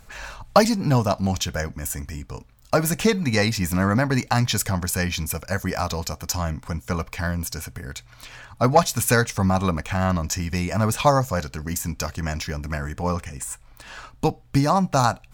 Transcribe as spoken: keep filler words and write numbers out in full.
I didn't know that much about missing people. I was a kid in the eighties and I remember the anxious conversations of every adult at the time when Philip Kearns disappeared. I watched the search for Madeleine McCann on T V and I was horrified at the recent documentary on the Mary Boyle case. But beyond that,